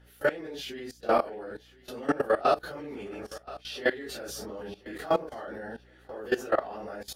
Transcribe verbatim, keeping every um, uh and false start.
Frame Ministries dot org to learn of our upcoming meetings, share your testimony, become a partner, or visit our online store.